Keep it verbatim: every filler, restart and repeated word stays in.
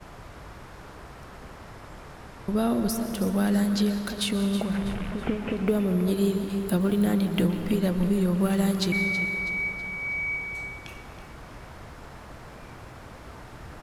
Obubaawo busatu obwa langi ya kacungwa buteekeddwa mu nnyiriri nga bulinaanidde obupiira bubiri obwa langi